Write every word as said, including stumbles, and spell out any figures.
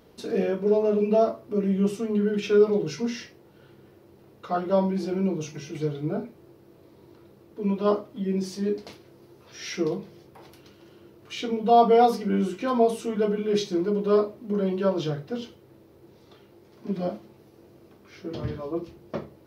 E, buralarında böyle yosun gibi bir şeyler oluşmuş. Kaygan bir zemin oluşmuş üzerinde. Bunu da yenisi şu. Şimdi daha beyaz gibi gözüküyor ama suyla birleştiğinde bu da bu rengi alacaktır. Bu da şöyle ayıralım.